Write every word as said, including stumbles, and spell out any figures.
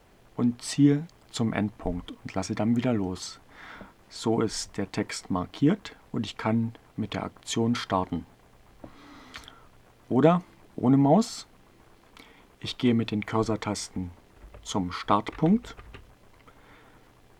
und ziehe zum Endpunkt und lasse dann wieder los. So ist der Text markiert und ich kann mit der Aktion starten. Oder ohne Maus. Ich gehe mit den Cursor-Tasten zum Startpunkt,